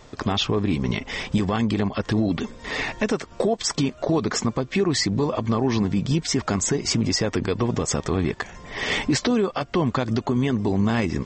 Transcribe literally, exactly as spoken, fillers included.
нашего времени, Евангелием от Иуды. Этот коптский кодекс на папирусе был обнаружен в Египте в конце семидесятых годов двадцатого века. Историю о том, как документ был найден